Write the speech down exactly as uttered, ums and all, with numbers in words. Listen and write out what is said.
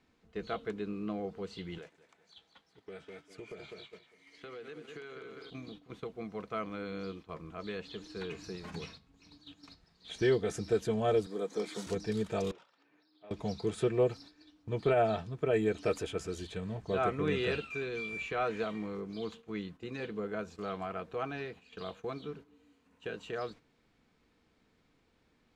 etape de nouă posibile. Super, super. Să vedem ce, cum, cum se comporta în, în toamnă. Abia aștept să, să izbor. Știu că sunteți un mare zburător și un pătimit al, al concursurilor. Nu prea, nu prea iertați, așa să zicem, nu? Cu da, nu cuvinte. Iert și azi am mulți pui tineri băgați la maratoane și la fonduri, ceea ce alt